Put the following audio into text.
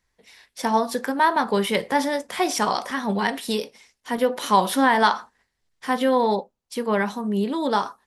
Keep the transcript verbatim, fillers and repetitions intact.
小猴子跟妈妈过去，但是太小了，它很顽皮，它就跑出来了，它就结果然后迷路了。